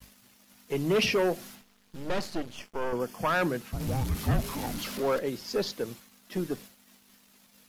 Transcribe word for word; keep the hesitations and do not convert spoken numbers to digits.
initial message for a requirement for, for a system to the